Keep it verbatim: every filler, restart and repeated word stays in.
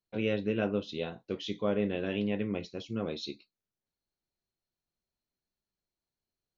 Erabakigarria ez dela dosia, toxikoaren eraginaren maiztasuna baizik.